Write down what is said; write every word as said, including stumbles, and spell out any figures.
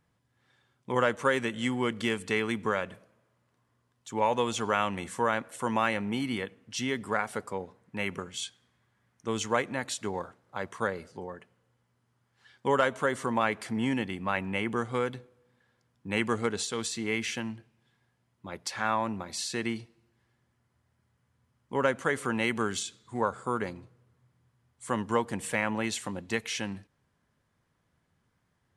Lord, I pray that you would give daily bread to all those around me, for, I, for my immediate geographical neighbors, those right next door, I pray, Lord. Lord, I pray for my community, my neighborhood, neighborhood association, my town, my city. Lord, I pray for neighbors who are hurting from broken families, from addiction.